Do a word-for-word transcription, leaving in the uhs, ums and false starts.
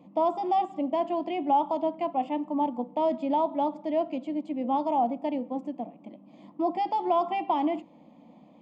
तहसीलदार Snigdha Chaudhary, block अध्यक्ष प्रशांत कुमार गुप्ता और जिला और ब्लॉक स्तरीय किछि किछि विभाग अधिकारी उपस्थित रही। मुख्यतः ब्लॉक रे पानी